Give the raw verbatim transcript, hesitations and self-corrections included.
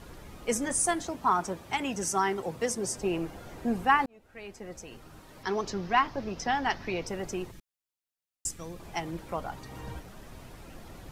is an essential part of any design or business team who value creativity and want to rapidly turn that creativity into a useful end product.